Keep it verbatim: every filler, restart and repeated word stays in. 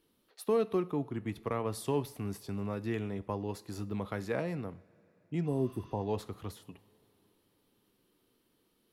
Стоит только укрепить право собственности на надельные полоски за домохозяином, и на этих полосках растут